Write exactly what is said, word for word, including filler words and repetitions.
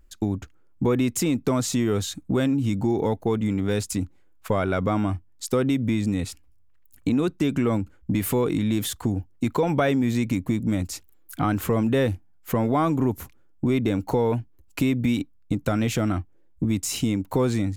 old, but the thing turned serious when he go Oxford University for Alabama, study business. E no take long before he leave school. He come buy music equipment, and from there, from one group wey dem call K B International with him cousins,